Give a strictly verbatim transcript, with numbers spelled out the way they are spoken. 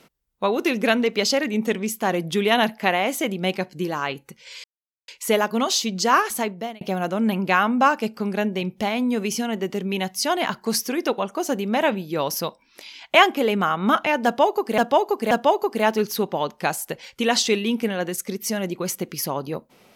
Ho avuto il grande piacere di intervistare Giuliana Arcarese di Makeup Delight. Se la conosci già, sai bene che è una donna in gamba che con grande impegno, visione e determinazione ha costruito qualcosa di meraviglioso. E anche lei mamma e ha da poco, crea- da poco, crea- da poco creato il suo podcast. Ti lascio il link nella descrizione di questo episodio.